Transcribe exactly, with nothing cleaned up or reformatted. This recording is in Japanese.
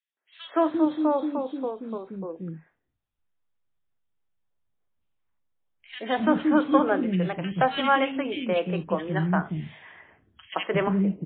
そうそうそうそうそうそうそう。いや、そうそうそうなんですよ。なんか親しまれすぎて結構皆さん忘れますよね。